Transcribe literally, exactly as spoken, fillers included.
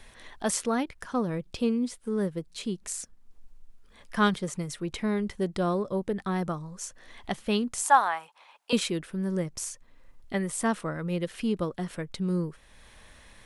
A slight color tinged the livid cheeks. Consciousness returned to the dull, open eyeballs. A faint sigh issued from the lips, and the sufferer made a feeble effort to move.